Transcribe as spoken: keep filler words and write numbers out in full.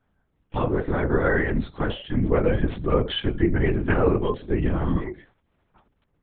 Public librarians questioned whether his books should be made available to the young.